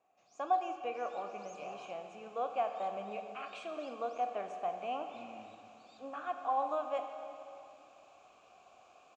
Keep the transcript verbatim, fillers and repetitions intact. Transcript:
Some of these bigger organizations, you look at them and you actually look at their spending, mm. not all of it